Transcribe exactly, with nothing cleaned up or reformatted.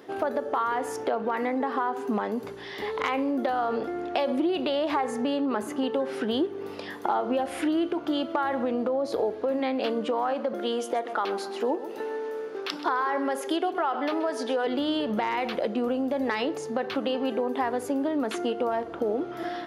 for the past uh, one and a half month, and um, every day has been mosquito free. Uh, we are free to keep our windows open and enjoy the breeze that comes through. Our mosquito problem was really bad during the nights, but today we don't have a single mosquito at home.